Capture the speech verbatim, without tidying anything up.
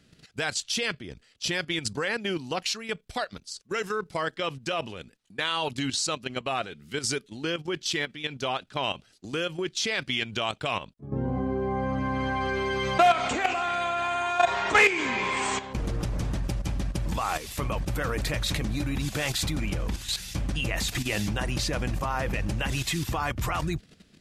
That's Champion. Champion's brand new luxury apartments. River Park of Dublin. Now do something about it. Visit live with champion dot com. live with champion dot com. The Killer Bees! Live from the Veritex Community Bank Studios. E S P N ninety-seven point five and ninety-two point five proudly